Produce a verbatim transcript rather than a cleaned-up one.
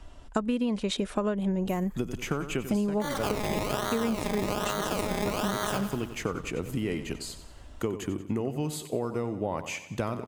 Obediently she followed him again. That the Church of the and he walked quickly, peering through the Catholic Church of the Ages. Go to novus ordo watch dot org.